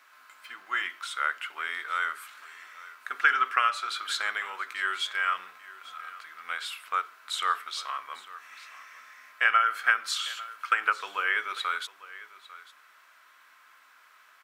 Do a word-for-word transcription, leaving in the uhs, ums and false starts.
A few weeks, actually. I've completed the process of sanding all the gears down uh, to get a nice flat surface on them. And I've hence cleaned up the lathe as I...